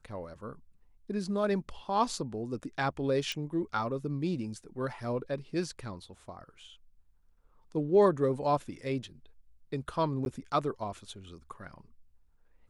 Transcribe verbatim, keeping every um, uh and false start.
however, it is not impossible that the appellation grew out of the meetings that were held at his council fires. The war drove off the agent, in common with the other officers of the crown,